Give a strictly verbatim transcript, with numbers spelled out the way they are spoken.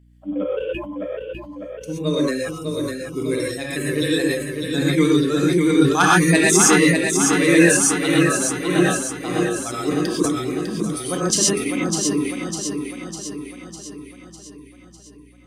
ತುಂಬಾ ಒಳ್ಳೆಯದು, ತುಂಬಾ ಒಳ್ಳೆಯದು ಗುರುಗಳೇ. ಯಾಕಂದ್ರೆ ನಮಗೆ ಒಂದು ನಮಗೆ ಒಂದು ಪಾಠ ಕಲಿಸಿ ಸ್ವಚ್ಛತೆ